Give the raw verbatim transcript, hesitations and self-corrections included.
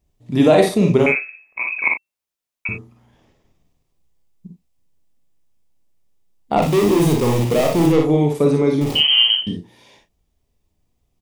Lilás com branco. Ah, beleza, então. No prato eu já vou fazer mais um.